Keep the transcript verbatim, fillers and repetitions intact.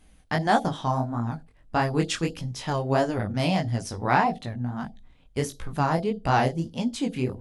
Another hallmark by which we can tell whether a man has arrived or not is provided by the interview.